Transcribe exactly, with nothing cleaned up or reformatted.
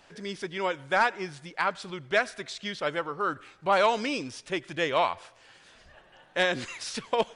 to me, he said, you know what, that is the absolute best excuse I've ever heard. By all means, take the day off. And so